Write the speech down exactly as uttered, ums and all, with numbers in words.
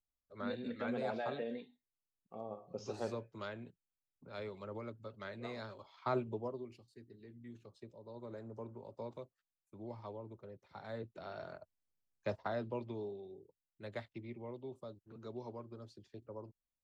مع ن- ان مع ان نكمل هي عليها حلب. تاني. اه بس حلو. بالظبط، مع ان ايوه، ما انا بقول لك ب- مع ان هي حلب برضه لشخصيه الليمبي وشخصيه قطاطا، لان برضه قطاطا في بوحه برضه كانت حققت آه، كانت حققت برضه نجاح كبير برضه، فجابوها برضه نفس الفكره برضه.